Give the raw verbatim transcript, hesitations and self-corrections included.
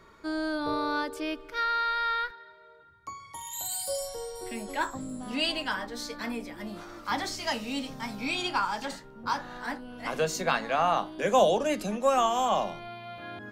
무엇일까? 그러니까 유일이가 아저씨 아니지 아니 아저씨가 유일이 아니 유일이가 아저씨 아, 아 아저씨가 아니라 내가 어른이 된 거야.